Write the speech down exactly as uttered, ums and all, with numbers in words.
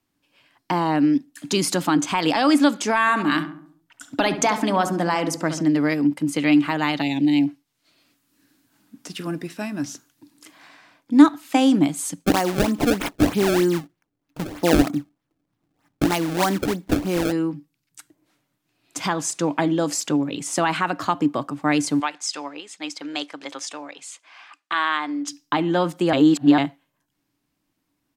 um, do stuff on telly. I always loved drama, but I definitely wasn't the loudest person in the room, considering how loud I am now. Did you want to be famous? Not famous, but I wanted to perform. And I wanted to tell stories. I love stories. So I have a copybook of where I used to write stories and I used to make up little stories. And I love the idea